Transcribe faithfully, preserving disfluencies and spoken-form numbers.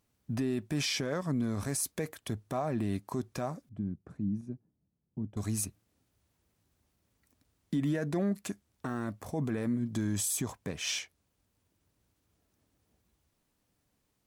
Des pêcheurs ne respectent pas les quotas de prise autorisés. Il y a donc un problème de surpêche.